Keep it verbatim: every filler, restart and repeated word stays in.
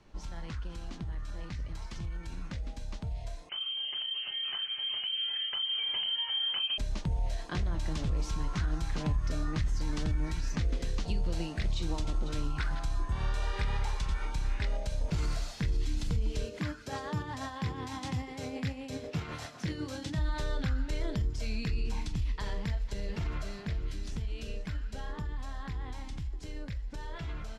It's not a game that I play to entertain you. I'm not gonna waste my time correcting myths and rumors. You believe what you wanna believe. Say goodbye to anonymity. I have to, have to say goodbye to private.